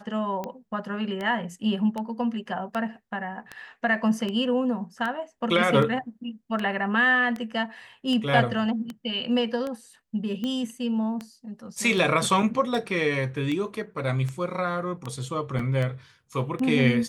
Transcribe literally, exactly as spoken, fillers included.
cuatro, cuatro habilidades y es un poco complicado para, para, para conseguir uno, ¿sabes? Porque Claro, siempre es así, por la gramática y claro. patrones, este, métodos viejísimos, Sí, la entonces, razón por la que te digo que para mí fue raro el proceso de aprender fue porque ujú,